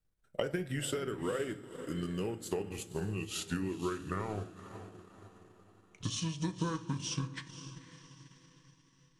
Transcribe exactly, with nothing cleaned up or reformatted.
I think you said it right in the notes. I'll just, I'm gonna steal it right now. This is the type of situation.